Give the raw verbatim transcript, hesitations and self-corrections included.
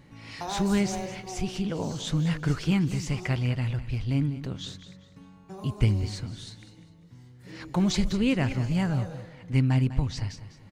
Subes sigiloso unas crujientes escaleras, los pies lentos y tensos, como si estuvieras rodeado de mariposas